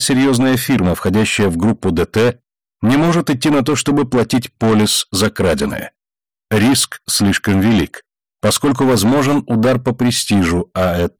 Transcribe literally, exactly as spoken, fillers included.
серьезная фирма, входящая в группу ДТ, не может идти на то, чтобы платить полис за краденое. Риск слишком велик, поскольку возможен удар по престижу, а это